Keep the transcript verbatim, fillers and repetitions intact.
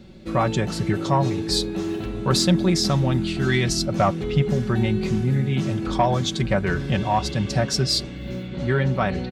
projects of your colleagues, or simply someone curious about the people bringing community and college together in Austin, Texas, you're invited.